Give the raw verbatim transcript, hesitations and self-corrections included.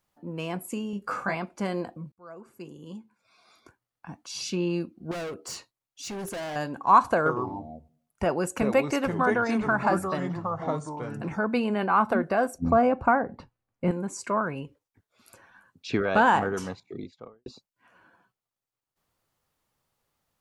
Nancy Crampton Brophy. Uh, she wrote, she was an author that was convicted, that was convicted of murdering, of her, murdering husband. her husband. And her being an author does play a part in the story. She writes but, murder mystery stories.